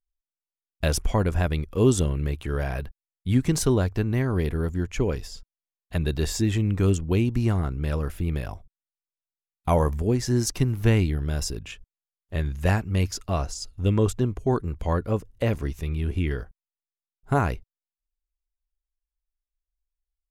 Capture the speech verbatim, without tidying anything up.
As part of having Ozone make your ad, you can select a narrator of your choice, and the decision goes way beyond male or female. Our voices convey your message, and that makes us the most important part of everything you hear. Hi,